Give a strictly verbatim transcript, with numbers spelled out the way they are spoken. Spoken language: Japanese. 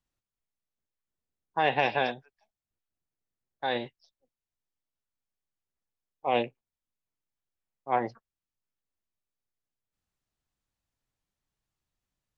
はいはいはい。はい。はい。はい。